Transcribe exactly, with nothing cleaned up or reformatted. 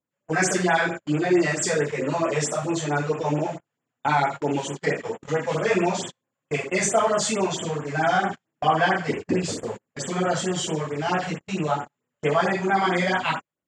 una señal y una evidencia de que no está funcionando como, uh, como sujeto. Recordemos que esta oración subordinada va a hablar de Cristo. Es una oración subordinada adjetiva que va de alguna manera a